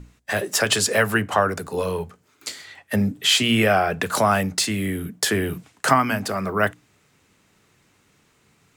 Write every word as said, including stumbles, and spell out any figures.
It touches every part of the globe. And she uh, declined to to comment on the record.